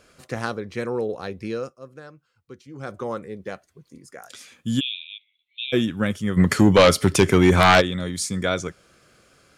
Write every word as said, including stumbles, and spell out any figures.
to have a general idea of them, but you have gone in depth with these guys. Yeah, my ranking of Makuba is particularly high. You know, you've seen guys like